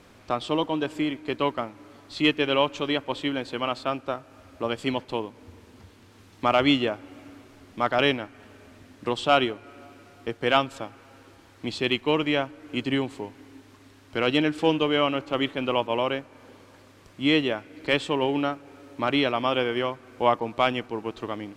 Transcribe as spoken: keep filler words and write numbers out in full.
Tan solo con decir que tocan siete de los ocho días posibles en Semana Santa, lo decimos todo. Maravilla, Macarena, Rosario, Esperanza, Misericordia y Triunfo. Pero allí en el fondo veo a nuestra Virgen de los Dolores y ella, que es solo una, María, la Madre de Dios, os acompañe por vuestro camino.